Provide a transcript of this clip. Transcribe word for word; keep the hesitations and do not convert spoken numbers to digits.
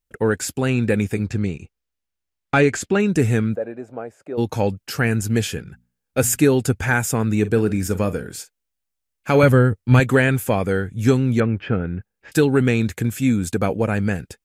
or explained anything to me. I explained to him that it is my skill called transmission, a skill to pass on the abilities of others. However, my grandfather, Jung Young Chun, still remained confused about what I meant.